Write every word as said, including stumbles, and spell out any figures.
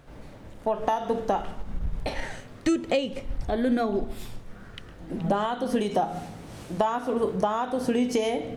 पोटात दुखता. टूथ एक हल्लो नवू. दात उसळीता. दात दात उसळीचे